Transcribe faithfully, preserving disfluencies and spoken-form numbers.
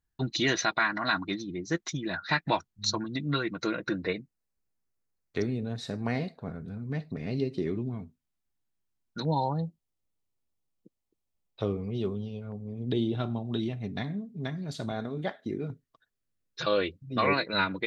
Không khí ở Sapa nó làm cái gì đấy rất chi là khác bọt Ừ. so với những nơi mà tôi đã từng đến. Kiểu như nó sẽ mát và nó mát mẻ dễ chịu đúng không? Đúng rồi. Thường ví dụ như ông đi hôm ông đi á, thì nắng nắng ở Sapa nó gắt dữ á. Trời, ví nó dụ lại là một